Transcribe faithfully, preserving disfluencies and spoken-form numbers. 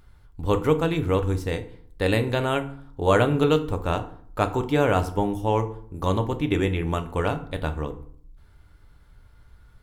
ভদ্ৰকালী হ্ৰদ হৈছে তেলেংগানাৰ ৱাৰাংগলত থকা কাকতীয়া ৰাজবংশৰ গণপতি দেৱে নিৰ্মাণ কৰা এটা হ্ৰদ।